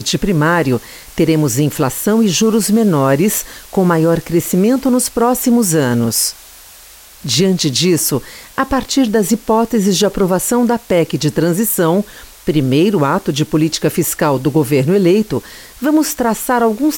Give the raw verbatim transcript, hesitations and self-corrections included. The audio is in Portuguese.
primário, teremos inflação e juros menores, com maior crescimento nos próximos anos. Diante disso, a partir das hipóteses de aprovação da P E C de transição, primeiro ato de política fiscal do governo eleito, vamos traçar alguns